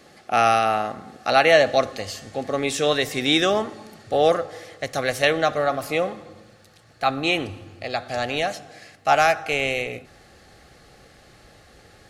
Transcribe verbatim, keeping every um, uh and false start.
a, al área de deportes. Un compromiso decidido por establecer una programación también en las pedanías para que